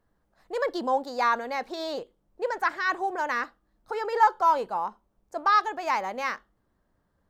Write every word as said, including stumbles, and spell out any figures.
นี่มันกี่โมงกี่ยามแล้วเนี่ยพี่นี่มันจะห้าทุ่มแล้วนะเขายังไม่เลิกกองอีกเหรอจะบ้ากันไปใหญ่แล้วเนี่ย